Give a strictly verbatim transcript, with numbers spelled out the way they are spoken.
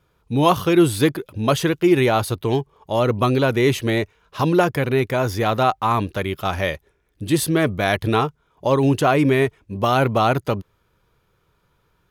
مؤخر الذکر مشرقی ریاستوں اور بنگلہ دیش میں حملہ کرنے کا زیادہ عام طریقہ ہے جس میں بیٹھنا اور اونچائی میں بار بار تبدیلی.